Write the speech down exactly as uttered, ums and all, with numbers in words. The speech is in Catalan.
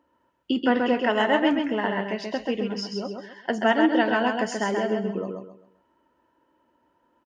I perquè quedara ben clara aquesta afirmació, es varen tragar la cassalla d'un glop.